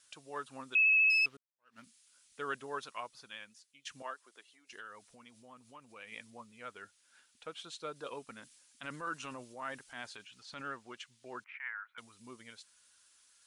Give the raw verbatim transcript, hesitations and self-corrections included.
towards one of the of the apartment. There were doors at opposite ends, each marked with a huge arrow pointing one one way and one the other. Touched the stud to open it, and emerged on a wide passage, the center of which bore chairs and was moving in a...